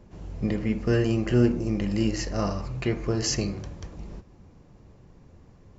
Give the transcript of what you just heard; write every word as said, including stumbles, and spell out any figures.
The People included in The list Are Kirpal Singh